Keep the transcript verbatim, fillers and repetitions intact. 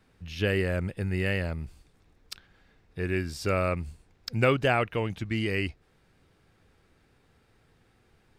J M in the A M. It is um, no doubt going to be a